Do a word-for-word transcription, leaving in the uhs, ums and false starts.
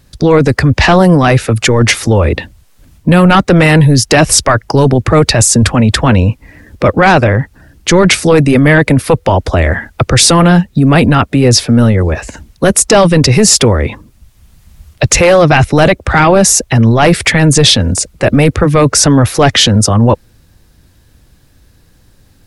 explore the compelling life of George Floyd. No, not the man whose death sparked global protests in twenty twenty, but rather George Floyd, the American football player, a persona you might not be as familiar with. Let's delve into his story, a tale of athletic prowess and life transitions that may provoke some reflections on what